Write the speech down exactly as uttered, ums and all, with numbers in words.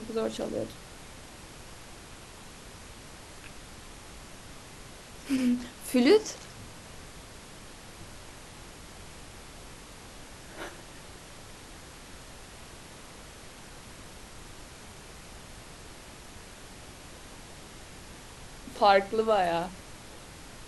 zor çalıyordu. Flüt? Farklı bayağı.